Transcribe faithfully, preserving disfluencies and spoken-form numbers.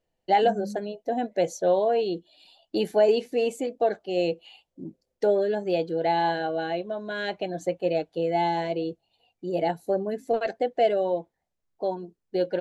A los dos añitos empezó y, y fue difícil porque todos los días lloraba, y mamá que no se quería quedar y, y era, fue muy fuerte, pero con, yo creo